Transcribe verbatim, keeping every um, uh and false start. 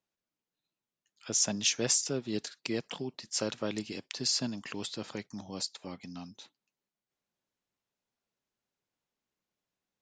Als seine Schwester wird Gertrud, die zeitweilige Äbtissin im Kloster Freckenhorst war, genannt.